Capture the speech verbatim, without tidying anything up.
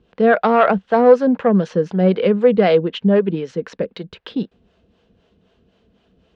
There are a thousand promises made every day which nobody is expected to keep.